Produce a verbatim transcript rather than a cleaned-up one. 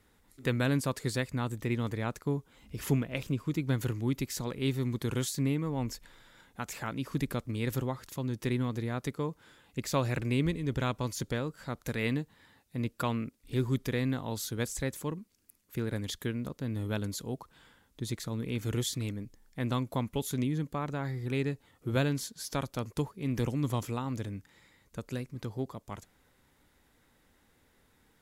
Tim Wellens had gezegd na de Tirreno Adriatico, ik voel me echt niet goed, ik ben vermoeid, ik zal even moeten rusten nemen, want ja, het gaat niet goed, ik had meer verwacht van de Tirreno Adriatico. Ik zal hernemen in de Brabantse Pijl, ik ga trainen en ik kan heel goed trainen als wedstrijdvorm. Veel renners kunnen dat en Wellens ook, dus ik zal nu even rust nemen. En dan kwam plots het nieuws een paar dagen geleden, Wellens start dan toch in de Ronde van Vlaanderen. Dat lijkt me toch ook apart.